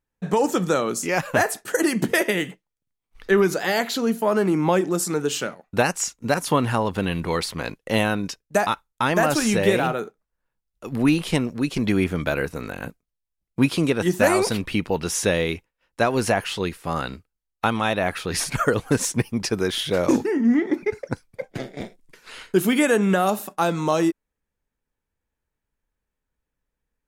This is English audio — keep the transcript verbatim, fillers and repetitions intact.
Both of those. Yeah. That's pretty big. It was actually fun, and he might listen to the show. That's that's one hell of an endorsement. And that, I, I that's must what you say, get out of we can we can do even better than that. We can get a you thousand think? people to say, that was actually fun. I might actually start listening to this show. If we get enough, I might